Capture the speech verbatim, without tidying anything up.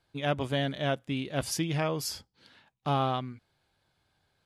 Abilvan at the F C House. Um,